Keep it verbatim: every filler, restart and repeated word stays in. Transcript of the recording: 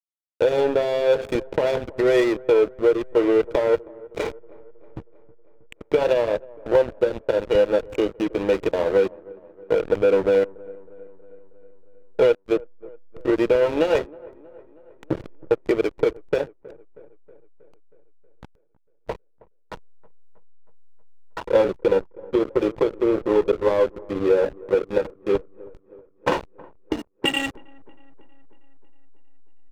And uh, she's primed grade, so it's ready for your car. We've got uh, one Bentan here, I'm not sure if you can make it out right, right in the middle there. So it's pretty darn nice. Let's give it a quick test. I'm just going to do it pretty quickly, it's a little bit loud to be uh, right next to you.